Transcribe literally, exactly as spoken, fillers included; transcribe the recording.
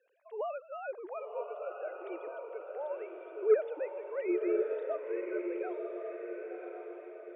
A lot of times we want to focus on technique and good quality. We have to make the gravy something, something else.